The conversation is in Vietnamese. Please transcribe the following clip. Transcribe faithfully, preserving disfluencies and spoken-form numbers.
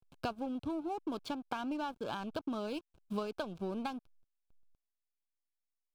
Cả vùng thu hút một trăm tám mươi ba dự án cấp mới với tổng vốn đăng